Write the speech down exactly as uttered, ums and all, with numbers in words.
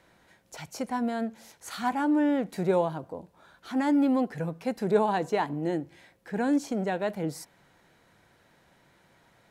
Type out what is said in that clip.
자칫하면 사람을 두려워하고 하나님은 그렇게 두려워하지 않는 그런 신자가 될 수